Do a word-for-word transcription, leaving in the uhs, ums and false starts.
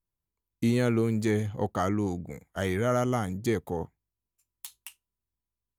Iyán lóúnjẹ, ọkà lóògùn, àìrárá là ń jẹ̀kọ.